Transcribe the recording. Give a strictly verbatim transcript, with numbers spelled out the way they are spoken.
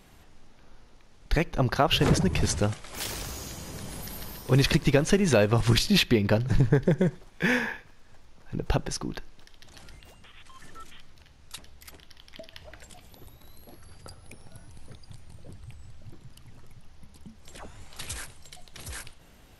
Direkt am Grabstein ist eine Kiste. Und ich krieg die ganze Zeit die Salve, wo ich nicht spielen kann. Eine Pappe ist gut.